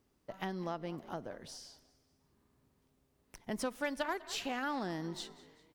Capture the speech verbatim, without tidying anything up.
and loving others. And so, friends, our challenge